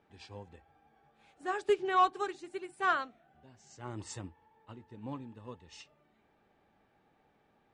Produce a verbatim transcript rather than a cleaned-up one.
Ideš ovde. Zašto ih ne otvoriš, jesi li sam? Da, sam sam, ali te molim da odeš.